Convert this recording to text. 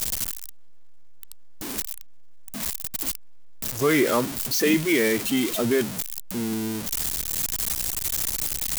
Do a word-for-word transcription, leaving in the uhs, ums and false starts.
वही um, सही भी है कि अगर